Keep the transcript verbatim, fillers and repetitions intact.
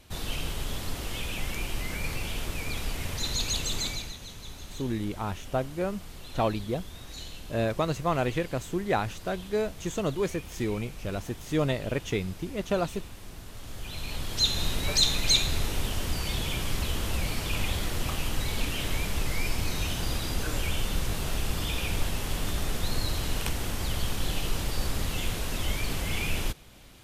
Sugli hashtag. Ciao Lidia. Eh, quando si fa una ricerca sugli hashtag ci sono due sezioni, c'è la sezione recenti e c'è la sezione